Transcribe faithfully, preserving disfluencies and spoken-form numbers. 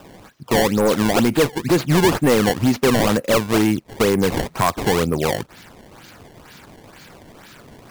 Grant Norton. I mean, just just you just name it. He's been on every famous talk show in the world.